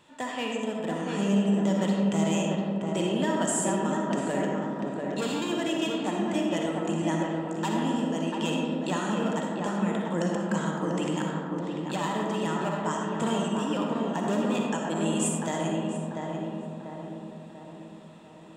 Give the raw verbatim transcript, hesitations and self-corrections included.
ಅಂತ ಹೇಳಿದ್ರೆ ಬ್ರಹ್ಮ ಎಲ್ಲಿಂದ ಬರ್ತಾರೆ? ಅದೆಲ್ಲ ಹೊಸ ಮಾತುಗಳು. ಎಲ್ಲಿಯವರೆಗೆ ತಂದೆ ಬರುವುದಿಲ್ಲ ಅಲ್ಲಿಯವರೆಗೆ ಯಾರು ಅರ್ಥ ಮಾಡ್ಕೊಳ್ಳೋದಕ್ಕಾಗೋದಿಲ್ಲ. ಯಾರದು ಯಾವ ಪಾತ್ರ ಇದೆಯೋ ಅದನ್ನೇ ಅಭಿನಯಿಸ್ತಾರೆ.